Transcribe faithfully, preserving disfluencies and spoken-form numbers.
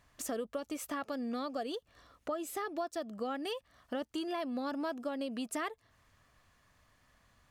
हरू प्रतिस्थापन नगरी पैसा बचत गर्ने र तिनलाई मर्मत गर्ने विचार